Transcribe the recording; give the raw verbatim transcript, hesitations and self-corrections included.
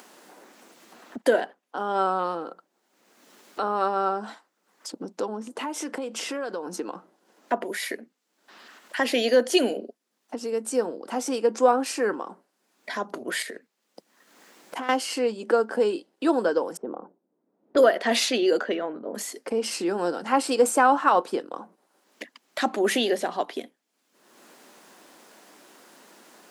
对，呃呃，什么东西？它是可以吃的东西吗？它不是，它是一个静物。它是一个静物，它是一个装饰吗？它不是。它是一个可以用的东西吗？对，它是一个可以用的东西，可以使用的东西。它是一个消耗品吗？它不是一个消耗品。